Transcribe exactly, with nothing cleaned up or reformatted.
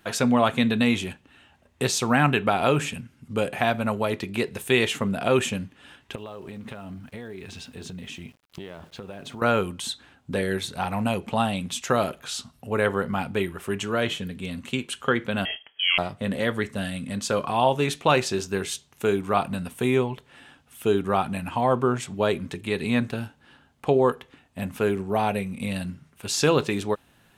like somewhere like Indonesia, it's surrounded by ocean, but having a way to get the fish from the ocean to low-income areas is, is an issue. Yeah. So that's roads. There's, I don't know, planes, trucks, whatever it might be. Refrigeration, again, keeps creeping up uh, in everything. And so all these places, there's food rotting in the field, food rotting in harbors, waiting to get into port, and food rotting in facilities where